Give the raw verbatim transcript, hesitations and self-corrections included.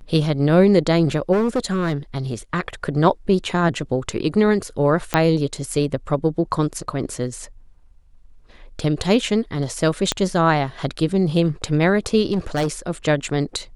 He had known the danger all the time, and his act could not be chargeable to ignorance or a failure to see the probable consequences. Temptation and a selfish desire had given him temerity in place of judgment.